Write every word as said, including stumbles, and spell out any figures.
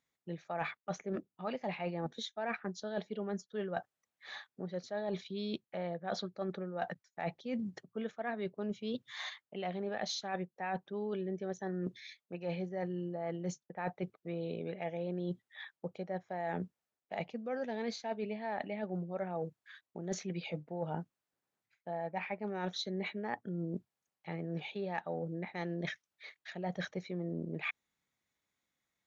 للفرح، أصل م هاقول لِك على حاجة، ما فيش فرح هنشغّل فيه رومانسي طول الوقت، ومش هنشغّل فيه آآ بهاء سلطان طول الوقت، فأكيد كل فرح بيكون فيه الأغاني بقى الشعبي بتاعته، اللي أنتِ مثلًا مجهّزة ال الlist بتاعتِك ب بالأغاني وكده، ف فأكيد برضه الأغاني الشعبي ليها ليها جمهورها و والناس اللي بيحبوها، فده حاجة ما نعرفش إن إحنا ن يعني نمحيها أو إن إحنا نخ نخلّيها تختفي من من ح